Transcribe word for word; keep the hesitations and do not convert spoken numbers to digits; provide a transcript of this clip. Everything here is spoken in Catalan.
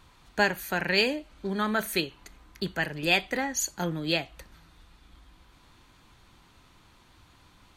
Per ferrer, un home fet, i per lletres, el noiet.